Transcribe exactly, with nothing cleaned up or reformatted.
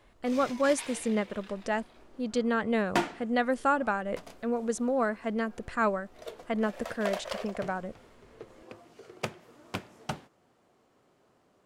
And what was this inevitable death? He did not know, had never thought about it, and what was more, had not the power, had not the courage to think about it.